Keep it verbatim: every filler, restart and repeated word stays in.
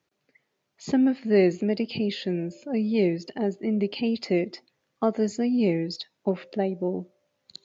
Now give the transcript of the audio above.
Some of these medications are used as indicated, others are used off-label.